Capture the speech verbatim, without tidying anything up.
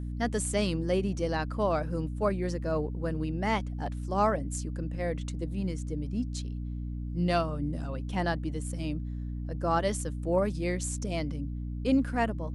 Not the same Lady Delacour whom four years ago when we met at Florence you compared to the Venus de Medici. No, no, it cannot be the same. A goddess of four years standing. Incredible.